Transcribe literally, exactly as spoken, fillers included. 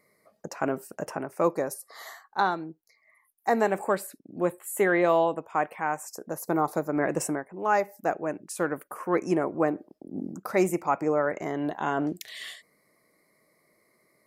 a ton of, a ton of focus. Um, and then of course with Serial, the podcast, the spinoff of Amer- This American Life that went sort of, cra- you know, went crazy popular in, um,